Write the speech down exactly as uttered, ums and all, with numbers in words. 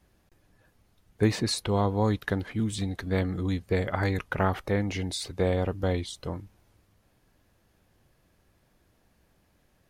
This is to avoid confusing them with the aircraft engines they are based on.